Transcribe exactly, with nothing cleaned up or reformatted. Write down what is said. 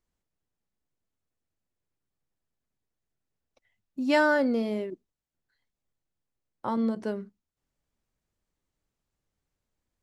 Yani anladım.